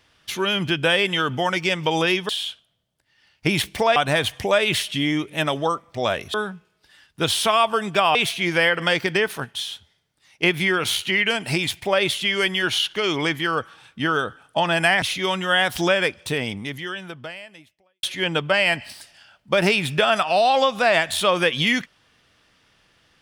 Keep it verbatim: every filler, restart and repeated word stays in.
this room today and you're a born-again believer, He's pla- God has placed you in a workplace. The sovereign God placed you there to make a difference. If you're a student, He's placed you in your school. If you're you're on an you on your athletic team. If you're in the band, He's placed you in the band. But He's done all of that so that you